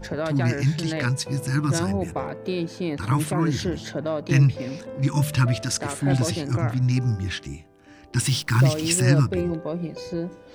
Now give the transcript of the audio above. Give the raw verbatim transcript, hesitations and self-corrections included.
扯到驾驶室内，然后把电线从驾驶室扯到电瓶，打开保险盖，找一个备用保险丝。